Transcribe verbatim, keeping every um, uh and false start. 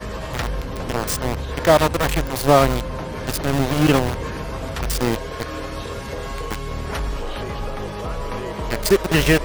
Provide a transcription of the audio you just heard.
Vlastně taká to naše pozvání, že jsme mu vírou, asi jak si udržet